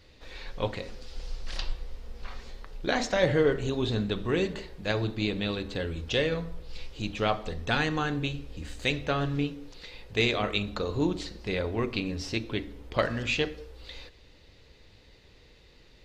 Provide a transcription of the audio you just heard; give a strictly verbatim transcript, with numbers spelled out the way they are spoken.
Okay. Last I heard, he was in the brig. That would be a military jail. He dropped a dime on me. He finked on me. They are in cahoots. They are working in secret partnership.